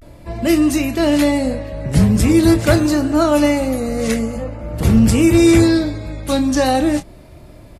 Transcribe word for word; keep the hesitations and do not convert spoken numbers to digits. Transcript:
നെഞ്ചിതളെ നെഞ്ചിൽ കൊഞ്ചുന്നോളെ പുഞ്ചിരിയിൽ പൊഞ്ചാറ്